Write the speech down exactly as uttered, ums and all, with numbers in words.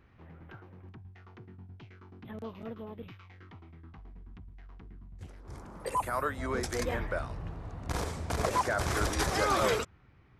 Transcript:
वो घर दबा दे। Counter U A V inbound. Capture the objective.